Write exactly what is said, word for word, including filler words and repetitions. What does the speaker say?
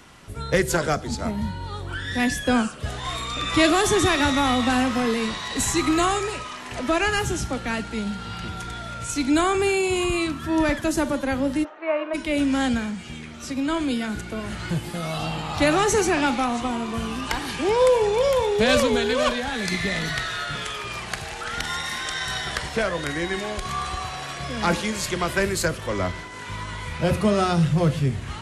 Έτσι αγάπησα. Okay. Ευχαριστώ. Και εγώ σας αγαπάω πάρα πολύ. Συγγνώμη, μπορώ να σας πω κάτι. Συγγνώμη που εκτός από τραγουδίστρια είμαι και η μάνα. Συγγνώμη για αυτό. Και εγώ σας αγαπάω πάρα πολύ. Παίζουμε λίγο reality game. Χαίρομαι, Νίνη μου. Αρχίζεις και μαθαίνεις εύκολα. Εύκολα, όχι.